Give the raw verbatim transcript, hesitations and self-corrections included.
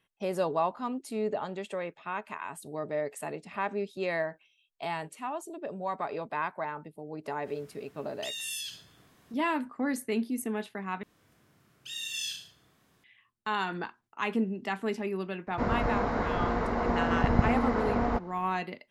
Hazel, welcome to the Understory podcast. We're very excited to have you here. And tell us a little bit more about your background before we dive into Ecolytics. Yeah, of course. Thank you so much for having me. Um, I can definitely tell you a little bit about my background in that I have a really broad